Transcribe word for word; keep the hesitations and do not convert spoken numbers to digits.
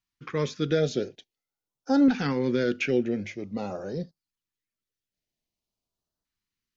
across the desert, and how their children should marry.